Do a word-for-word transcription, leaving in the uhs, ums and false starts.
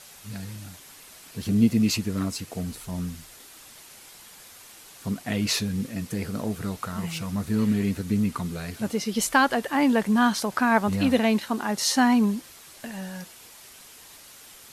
Ja, ja. Dat je niet in die situatie komt van, van eisen en tegenover elkaar nee. of zo, maar veel meer in verbinding kan blijven. Dat is het. Je staat uiteindelijk naast elkaar, want ja. iedereen vanuit zijn uh,